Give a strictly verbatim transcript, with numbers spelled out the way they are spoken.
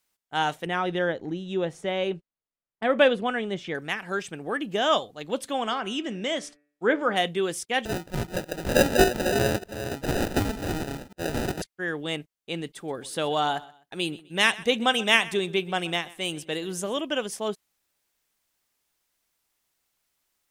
uh, finale there at Lee U S A. Everybody was wondering this year, Matt Hirschman, where'd he go? Like, what's going on? He even missed Riverhead to his schedule. Career win in the tour. So, uh, I mean, Matt, Big Money Matt doing Big Money Matt things, but it was a little bit of a slow